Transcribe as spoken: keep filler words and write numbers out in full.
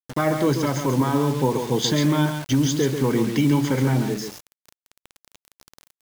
El reparto está formado por Josema Yuste Florentino Fernández,